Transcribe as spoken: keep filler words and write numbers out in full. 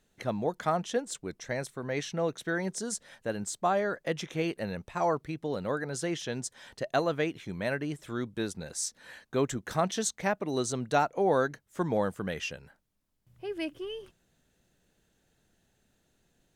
Become more conscious with transformational experiences that inspire, educate, and empower people and organizations to elevate humanity through business. Go to conscious capitalism dot org for more information. Hey, Vicki.